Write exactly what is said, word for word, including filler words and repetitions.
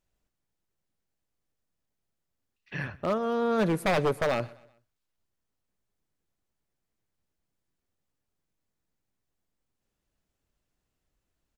Ah, já ouvi falar, já ouvi falar.